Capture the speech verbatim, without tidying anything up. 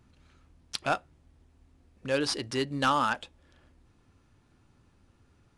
Oh, notice it did not